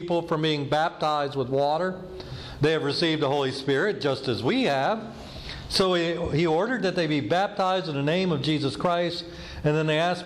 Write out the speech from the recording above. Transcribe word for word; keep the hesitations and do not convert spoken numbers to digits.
people from being baptized with water. They have received the Holy Spirit just as we have. So he, he ordered that they be baptized in the name of Jesus Christ, and then they asked